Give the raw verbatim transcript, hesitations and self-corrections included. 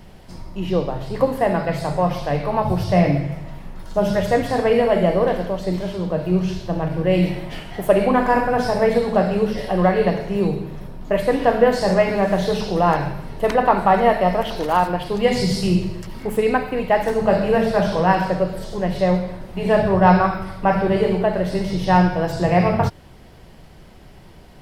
i joves. I com fem aquesta aposta i com apostem? Doncs prestem servei de vetlladores a tots els centres educatius de Martorell. Oferim una carta de serveis educatius en horari lectiu. Prestem també el servei de natació escolar. Fem la campanya de teatre escolar, l'estudi assistit. Oferim activitats educatives extraescolars que tots coneixeu dins del programa Martorell Educa tres-cents seixanta. Despleguem el